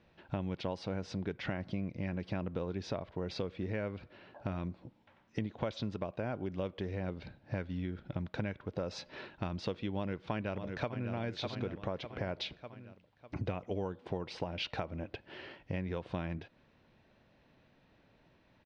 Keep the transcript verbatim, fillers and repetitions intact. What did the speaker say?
um, which also has some good tracking and accountability software. So if you have um, any questions about that, we'd love to have have you um, connect with us. Um, so if you want to find out about Covenant, just go to project patch dot org forward slash covenant, and you'll find